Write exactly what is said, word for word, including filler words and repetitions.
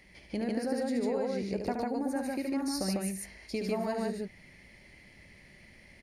E no episódio de hoje eu trago algumas afirmações que vão ajudar